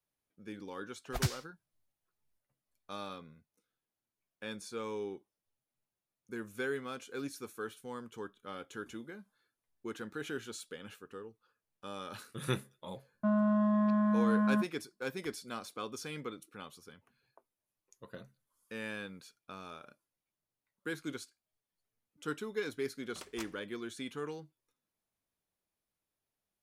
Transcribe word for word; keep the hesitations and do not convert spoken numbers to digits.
the largest turtle ever. Um, and so they're very much, at least the first form, tor- uh, Tortuga, which I'm pretty sure is just Spanish for turtle. Uh, oh. Or I think it's I think it's not spelled the same, but it's pronounced the same. Okay. And uh, basically just Tortuga is basically just a regular sea turtle